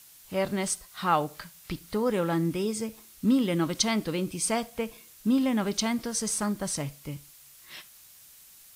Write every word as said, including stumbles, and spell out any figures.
Ernest Hauck, pittore olandese, millenovecentoventisette millenovecentosessantasette.